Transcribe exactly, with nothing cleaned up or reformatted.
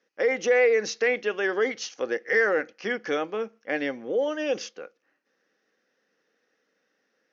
A J instinctively reached for the errant cucumber, and in one instant,